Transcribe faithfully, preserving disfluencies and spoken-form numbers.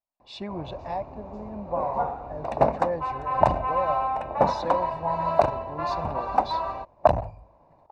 She was actively involved as the treasurer as well as saleswoman for Gleason Works.